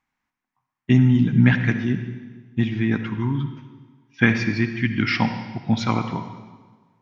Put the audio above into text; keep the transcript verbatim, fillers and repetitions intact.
Émile Mercadier, élevé à Toulouse, fait ses études de chant au conservatoire.